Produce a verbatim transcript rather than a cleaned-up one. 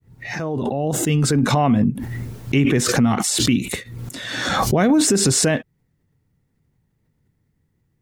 held all things in common, Apis cannot speak. Why was this ascent?